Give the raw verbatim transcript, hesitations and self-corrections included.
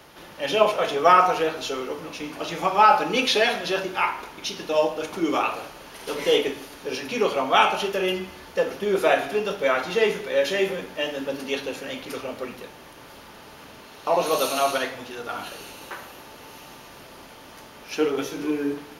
En zelfs als je water zegt, dat zullen we ook nog zien, als je van water niks zegt, dan zegt hij, ah, ik zie het al, dat is puur water. Dat betekent, er is een kilogram water zit erin, temperatuur vijfentwintig, pH zeven, pH zeven en met een dichtheid van één kilogram per liter. Alles wat er vanaf wijkt moet je dat aangeven. Zullen we...